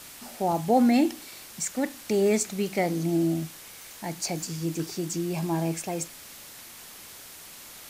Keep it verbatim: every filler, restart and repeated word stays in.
ख्वाबों में इसको टेस्ट भी कर लें। अच्छा जी, ये देखिए जी हमारा एक स्लाइस